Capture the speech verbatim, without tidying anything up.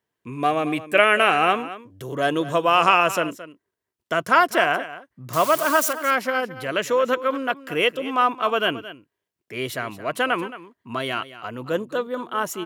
मम मित्राणां दुरनुभवाः आसन्, तथा च भवतः सकाशात् जलशोधकं न क्रेतुं माम् अवदन्, तेषां वचनं मया अनुगन्तव्यम् आसीत्।